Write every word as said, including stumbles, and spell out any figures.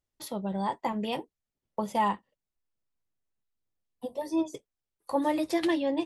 ¿verdad? También. O sea, entonces, ¿cómo le echas mayonesa?